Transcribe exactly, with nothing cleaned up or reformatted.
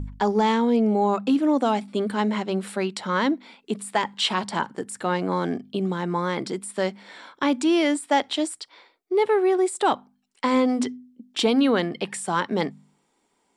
allowing more, even although I think I'm having free time, it's that chatter that's going on in my mind. It's the ideas that just never really stop, and genuine excitement.